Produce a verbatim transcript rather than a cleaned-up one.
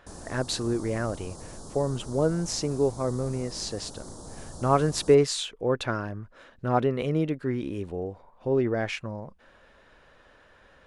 absolute reality, forms one single harmonious system, not in space or time, not in any degree evil, wholly rational,